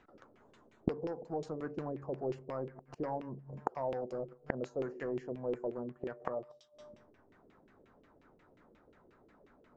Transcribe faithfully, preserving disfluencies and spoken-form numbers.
The book was originally published by John Calder in association with Olympia Press.